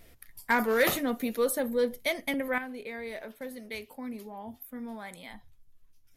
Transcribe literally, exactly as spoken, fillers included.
Aboriginal peoples have lived in and around the area of present-day Cornwall for millennia.